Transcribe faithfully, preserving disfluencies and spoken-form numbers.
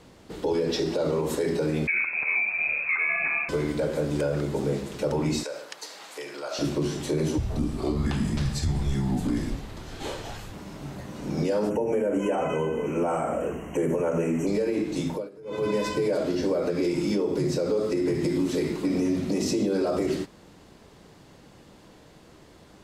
Poi accettare l'offerta di per candidarmi come capolista e la circoscrizione su alle elezioni europee. Mi ha un po' meravigliato la telefonata di Zingaretti, il quale però poi mi ha spiegato, dice guarda che io ho pensato a te perché tu sei nel, nel segno dell'apertura.